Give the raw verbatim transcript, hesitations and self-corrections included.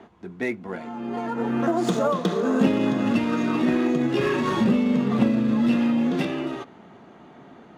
the big break. So good.